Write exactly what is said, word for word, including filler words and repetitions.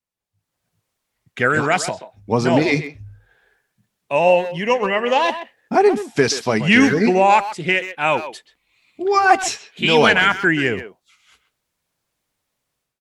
Gary, Gary Russell. Russell. Wasn't no. me. Oh, you don't remember that? I didn't fist fight you. You blocked hit out. What? He no went idea. after you.